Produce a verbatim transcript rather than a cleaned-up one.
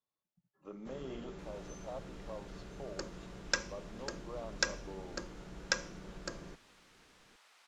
The male has apical spores, but no brands are borne.